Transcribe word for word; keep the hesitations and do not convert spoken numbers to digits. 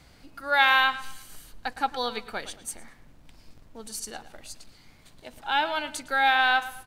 graph a couple of equations here. We'll just do that first. If I wanted to graph